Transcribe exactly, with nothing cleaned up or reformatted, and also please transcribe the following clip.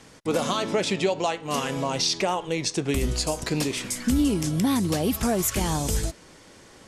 With a high-pressure job like mine, my scalp needs to be in top condition. New Manwave Pro Scalp.